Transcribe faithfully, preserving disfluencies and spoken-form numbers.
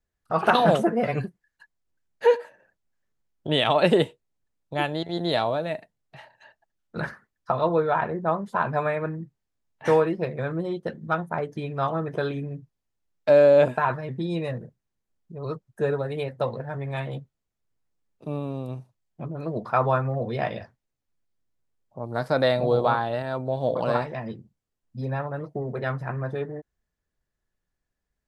เขาตัดเอ้านักแสดงเหนียวเอ้ยงานนี้มีเหนียววะเนี่ยแล้วเขาก็โวยวายที่น้องสารทำไมมันโชว์เฉยๆมันไม่ใช่จะบั้งไฟจริงน้องมันเป็นสลิงเออสาดใส่พี่เนี่ยเดี๋ยวเกิดอุบัติเหตุตกจะทำยังไงอืมแล้วมันโอ้โหคาวบอยโมโหใหญ่อะผมนักแสดงโวโมโหแบบยวายโมโหเลยโวยวายใหญ่ดีนะวันนั้นครูประจำชั้นมาช่วยพูด